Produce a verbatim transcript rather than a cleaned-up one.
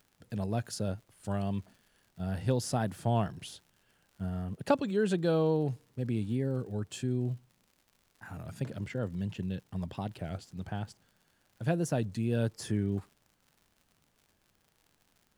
and Alexa from uh, Hillside Farms. Um, a couple years ago, maybe a year or two, I don't know, I think, I'm sure I've mentioned it on the podcast in the past. I've had this idea to